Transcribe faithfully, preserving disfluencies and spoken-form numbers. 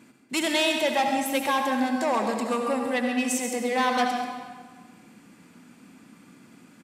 Ditën e njëjtë datë njëzet e katër nëntor do t'i kërkojmë kryeministrit të Tiramat